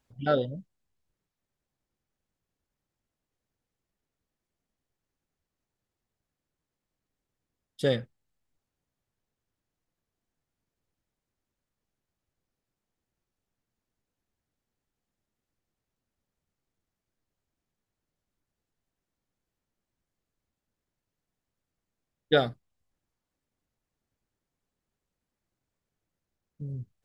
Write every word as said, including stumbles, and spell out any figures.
Lado, ¿no? Sí, ya. Mm.